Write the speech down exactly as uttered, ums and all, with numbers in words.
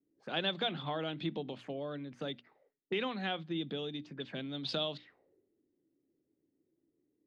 and I've gotten hard on people before, and it's like they don't have the ability to defend themselves.